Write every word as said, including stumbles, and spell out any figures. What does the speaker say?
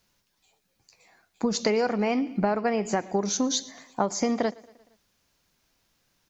Posteriorment va organitzar cursos als centres